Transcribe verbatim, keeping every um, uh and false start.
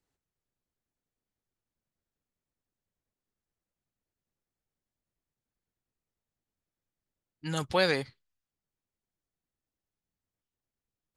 No puede.